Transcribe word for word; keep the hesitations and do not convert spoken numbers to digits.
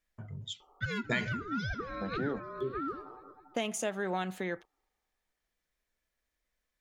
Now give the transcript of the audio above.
Thank you. Thank you. Thanks everyone for your